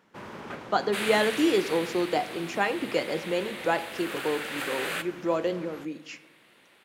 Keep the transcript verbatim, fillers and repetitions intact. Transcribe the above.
But the reality is also that in trying to get as many bright capable people, you broaden your reach.